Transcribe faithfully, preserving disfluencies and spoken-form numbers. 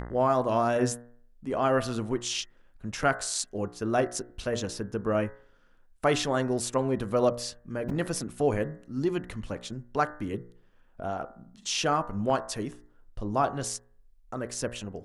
wild eyes, the irises of which contracts or dilates at pleasure, said Debray. Facial angles strongly developed, magnificent forehead, livid complexion, black beard, uh, sharp and white teeth, politeness unexceptionable.